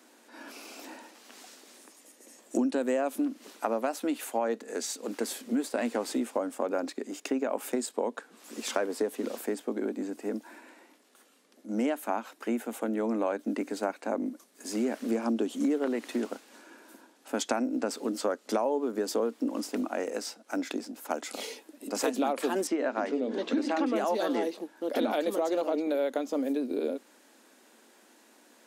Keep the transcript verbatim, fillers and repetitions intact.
unterwerfen. Aber was mich freut ist, und das müsste eigentlich auch Sie freuen, Frau Danschke, ich kriege auf Facebook, ich schreibe sehr viel auf Facebook über diese Themen, mehrfach Briefe von jungen Leuten, die gesagt haben, Sie, wir haben durch Ihre Lektüre verstanden, dass unser Glaube, wir sollten uns dem I S anschließen, falsch war. Das heißt, man kann sie erreichen. Natürlich das haben kann man Sie auch sie erlebt. Eine, eine Frage noch an, ganz am Ende.